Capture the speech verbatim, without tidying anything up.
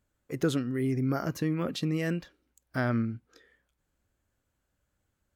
it doesn't really matter too much in the end. Um,